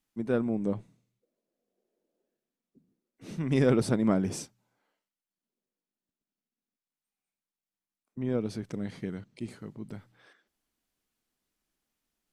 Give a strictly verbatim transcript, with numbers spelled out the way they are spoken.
Mitad del mundo. Miedo a los animales. Miedo a los extranjeros. Qué hijo de puta.